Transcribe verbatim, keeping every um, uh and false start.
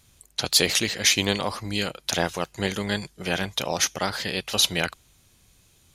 Tatsächlich erschienen auch mir drei Wortmeldungen während der Aussprache etwas merkwürdig.